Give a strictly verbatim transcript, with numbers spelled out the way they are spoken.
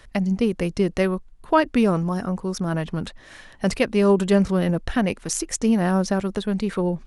And indeed they did. They were quite beyond my uncle's management, and kept the older gentleman in a panic for sixteen hours out of the twenty-four.